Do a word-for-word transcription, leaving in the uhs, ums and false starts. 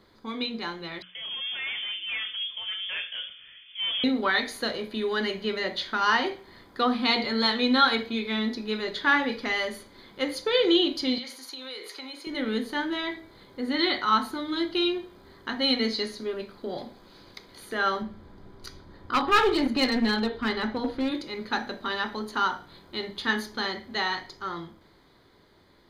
forming down there. It works, so if you want to give it a try, go ahead and let me know if you're going to give it a try, because it's pretty neat to just to see what it's. Can you see the roots down there? Isn't it awesome looking? I think it is just really cool. So I'll probably just get another pineapple fruit and cut the pineapple top and transplant that um,